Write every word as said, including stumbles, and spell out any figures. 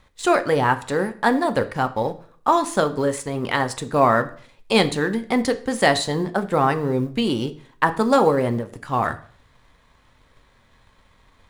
Shortly after, another couple, also glistening as to garb, entered and took possession of drawing room B at the lower end of the car.